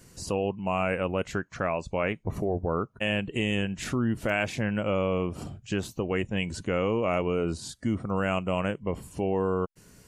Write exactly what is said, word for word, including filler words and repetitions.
sold my electric trials bike before work. And in true fashion of just the way things go, I was goofing around on it before